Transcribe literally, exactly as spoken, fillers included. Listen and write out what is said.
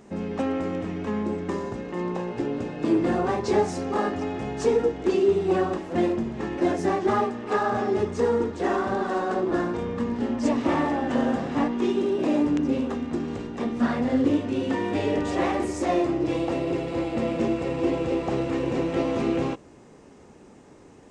You know I just want to be your friend, 'cause I'd like our little drama to have a happy ending and finally be fear transcending.